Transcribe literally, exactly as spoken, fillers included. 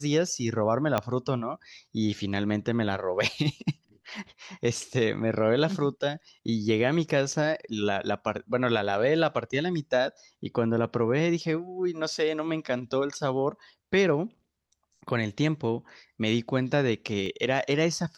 días si robarme la fruta o no, y finalmente me la robé. Este, me robé la fruta y llegué a mi casa, la, la par- bueno, la lavé, la partí a la mitad y cuando la probé dije, uy, no sé, no me encantó el sabor, pero con el tiempo me di cuenta de que era, era esa